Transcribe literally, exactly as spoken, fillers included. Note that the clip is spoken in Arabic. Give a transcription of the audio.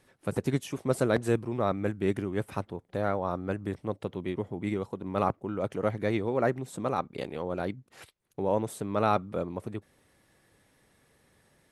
فانت تيجي تشوف مثلا لعيب زي برونو عمال بيجري ويفحت وبتاع، وعمال بيتنطط وبيروح وبيجي وياخد الملعب كله اكل رايح جاي، وهو لعيب نص ملعب. يعني هو لعيب، هو اه نص الملعب المفروض